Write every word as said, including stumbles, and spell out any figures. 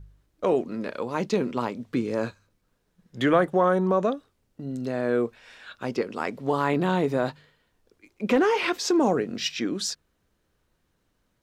Oh, no, I don't like beer. Do you like wine, Mother? No, I don't like wine either. Can I have some orange juice?